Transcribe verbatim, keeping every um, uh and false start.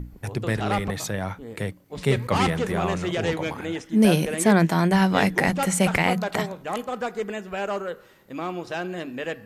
tehty Berliinissä ja ke- keikkavientiä on ulkomailla. Niin, sanotaan tähän vaikka, että sekä että.